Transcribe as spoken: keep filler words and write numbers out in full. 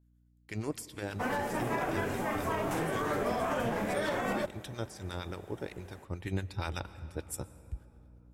genutzt werden für internationale oder interkontinentale Einsätze.